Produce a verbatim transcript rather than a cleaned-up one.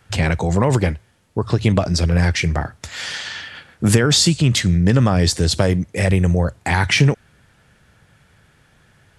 mechanic over and over again. We're clicking buttons on an action bar. They're seeking to minimize this by adding a more action